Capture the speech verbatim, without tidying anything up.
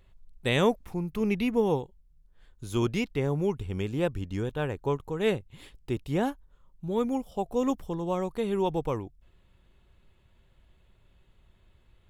তেওঁক ফোনটো নিদিব। যদি তেওঁ মোৰ ধেমেলীয়া ভিডিঅ' এটা ৰেকৰ্ড কৰে তেতিয়া মই মোৰ সকলো ফল'ৱাৰকে হেৰুৱাব পাৰোঁ।